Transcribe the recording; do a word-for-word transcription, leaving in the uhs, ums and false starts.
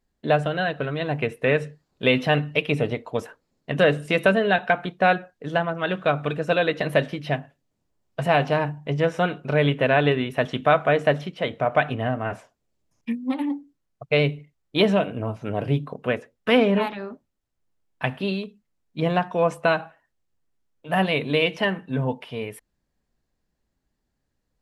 la zona de Colombia en la que estés le echan X o Y cosa. Entonces, si estás en la capital, es la más maluca porque solo le echan salchicha. O sea, ya, ellos son re literales y salchipapa es salchicha y papa y nada más. ¿Ok? Y eso no, no es rico, pues. Pero Claro. aquí y en la costa, dale, le echan lo que